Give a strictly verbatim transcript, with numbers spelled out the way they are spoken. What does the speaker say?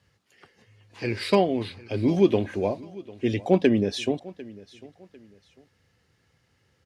Elle change à nouveau d'emploi et les contaminations